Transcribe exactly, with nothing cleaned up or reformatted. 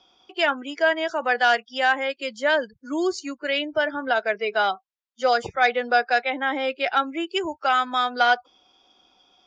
कि अमेरिका ने खबरदार किया है कि जल्द रूस यूक्रेन पर हमला कर देगा। जॉर्ज फ्राइडनबर्ग का कहना है कि अमेरिकी हुक्काम मामलात